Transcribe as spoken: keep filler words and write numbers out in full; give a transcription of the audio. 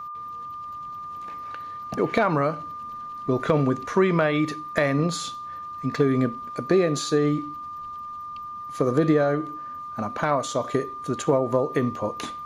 Your camera will come with pre-made ends, including a, a B N C for the video and a power socket for the twelve volt input.